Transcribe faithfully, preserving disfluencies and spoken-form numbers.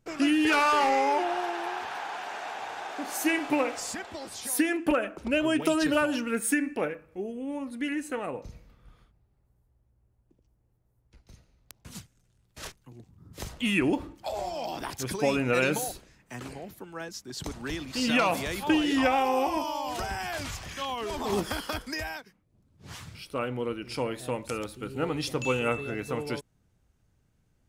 Jao! Simple! Simple! Nemoj to da im radiš, bre, simple! Uuu, zbili se malo. Iju! Gospodin Rez. Jao! Jao! Šta im uradi čovjek s ovom pedeset pet? Nema ništa bolje nekako kad je samo čuo.